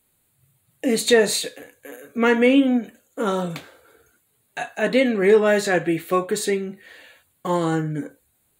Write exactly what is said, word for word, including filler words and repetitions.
it's just my main, uh, I didn't realize I'd be focusing on